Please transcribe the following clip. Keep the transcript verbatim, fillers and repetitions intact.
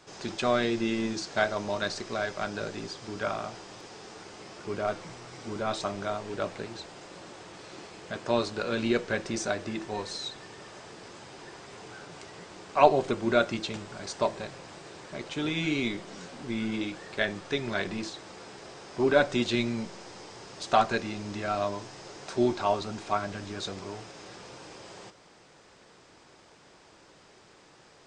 to join this kind of monastic life under this Buddha, Buddha, Buddha Sangha, Buddha place. I thought the earlier practice I did was out of the Buddha teaching. I stopped that. Actually, we can think like this. Buddha teaching started in India two thousand five hundred years ago.